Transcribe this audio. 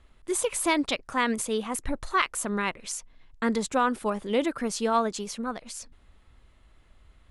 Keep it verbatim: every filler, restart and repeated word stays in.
This eccentric clemency has perplexed some writers, and has drawn forth ludicrous eulogies from others.